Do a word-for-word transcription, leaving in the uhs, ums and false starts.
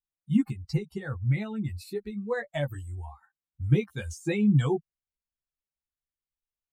You can take care of mailing and shipping wherever you are. Make the same no